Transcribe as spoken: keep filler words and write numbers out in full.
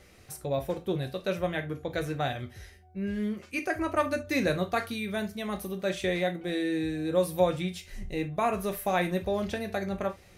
z koła fortuny, to też wam jakby pokazywałem. I tak naprawdę tyle, no taki event, nie ma co tutaj się jakby rozwodzić, bardzo fajny, połączenie tak naprawdę